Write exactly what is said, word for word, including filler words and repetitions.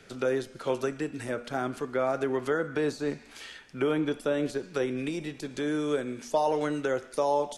today is because they didn't have time for God. They were very busy doing the things that they needed to do and following their thoughts.